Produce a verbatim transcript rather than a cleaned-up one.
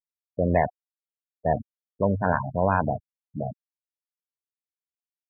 จนแบบแบบล่มสลายเพราะว่าแบบแบบ